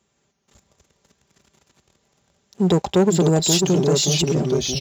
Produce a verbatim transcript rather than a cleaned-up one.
док ток за двадцать четвёртое сентября